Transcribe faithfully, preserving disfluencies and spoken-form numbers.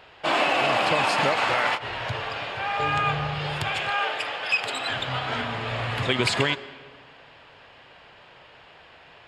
Tossed up there. Cleveland screen.